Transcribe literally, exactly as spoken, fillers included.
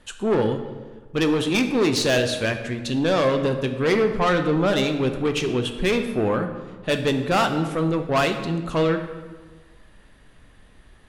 school, but it was equally satisfactory to know that the greater part of the money with which it was paid for had been gotten from the white and colored